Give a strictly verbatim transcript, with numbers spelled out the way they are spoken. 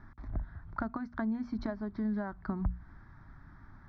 в какой стране сейчас очень жарко